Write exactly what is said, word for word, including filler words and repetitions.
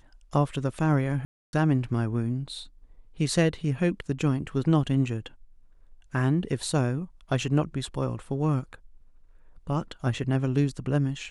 After the farrier examined my wounds, he said he hoped the joint was not injured, and, if so, I should not be spoiled for work. But I should never lose the blemish,